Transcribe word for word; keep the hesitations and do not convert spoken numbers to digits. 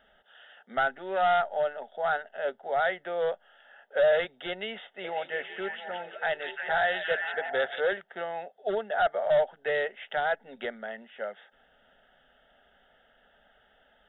Maduro und Juan Guaido äh, genießt die Unterstützung eines Teils der Bevölkerung und aber auch der Staatengemeinschaft.